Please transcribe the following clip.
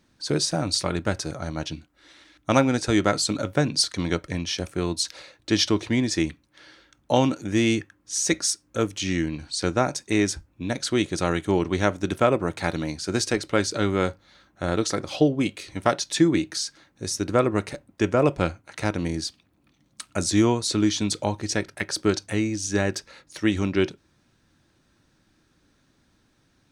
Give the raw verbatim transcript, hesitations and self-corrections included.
so it sounds slightly better, I imagine. And I'm going to tell you about some events coming up in Sheffield's digital community. On the sixth of June, so that is next week as I record, we have the Developer Academy. So this takes place over, uh, looks like the whole week, in fact two weeks. It's the Developer, Developer Academy's Azure Solutions Architect Expert A Z three hundred